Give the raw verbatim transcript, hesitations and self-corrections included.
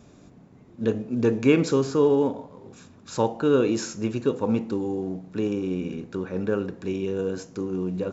the the games also soccer is difficult for me to play to handle the players to juggle